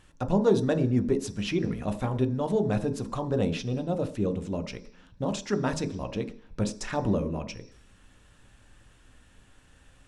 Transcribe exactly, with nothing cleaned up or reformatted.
Upon those many new bits of machinery are founded novel methods of combination in another field of logic, not dramatic logic, but tableau logic.